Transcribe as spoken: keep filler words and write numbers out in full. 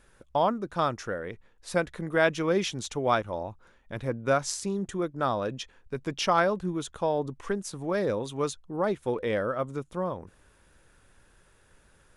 on the contrary, sent congratulations to Whitehall, and had thus seemed to acknowledge that the child who was called Prince of Wales was rightful heir of the throne.